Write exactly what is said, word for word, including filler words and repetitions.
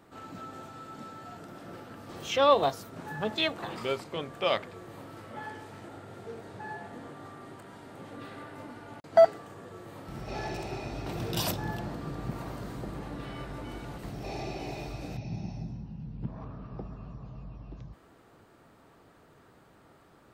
Що у вас? Готівка? Без контакту.